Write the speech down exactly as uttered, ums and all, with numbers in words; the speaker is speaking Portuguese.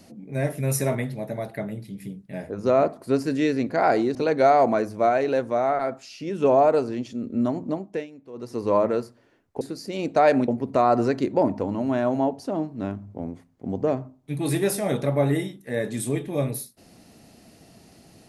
né, financeiramente, matematicamente, enfim. É. Exato, porque vocês dizem, cara, isso é legal, mas vai levar X horas, a gente não, não tem todas essas horas. Isso sim, tá, é muito computadas aqui. Bom, então não é uma opção, né? Vamos, vamos mudar. Inclusive, assim, ó, eu trabalhei é, dezoito anos